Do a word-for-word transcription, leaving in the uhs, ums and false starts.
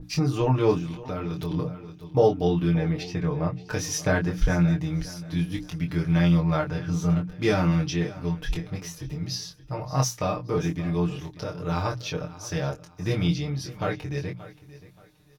Zorlu yolculuklarla dolu, bol bol dönemeçleri olan, kasislerde frenlediğimiz, düzlük gibi görünen yollarda hızlanıp bir an önce yol tüketmek istediğimiz ama asla böyle bir yolculukta rahatça seyahat edemeyeceğimizi fark ederek